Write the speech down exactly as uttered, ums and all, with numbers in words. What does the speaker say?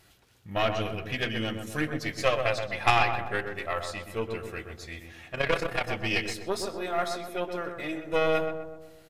Modulate, the P W M frequency itself has to be high compared to the R C filter frequency. And there doesn't have to be explicitly an R C filter in the